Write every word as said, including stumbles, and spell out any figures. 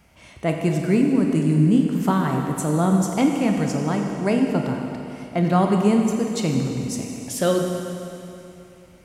That gives Greenwood the unique vibe its alums and campers alike rave about, and it all begins with chamber music. So